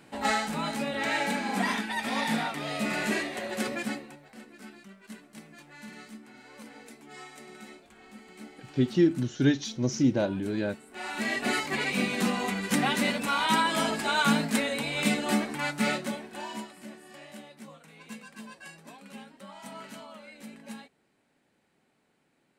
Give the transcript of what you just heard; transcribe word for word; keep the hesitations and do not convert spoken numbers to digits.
Peki bu süreç nasıl ilerliyor yani?